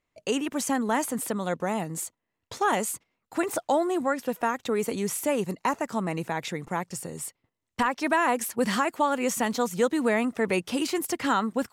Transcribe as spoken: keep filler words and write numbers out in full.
eighty percent less than similar brands. Plus, Quince only works with factories that use safe and ethical manufacturing practices. Pack your bags with high-quality essentials you'll be wearing for vacations to come with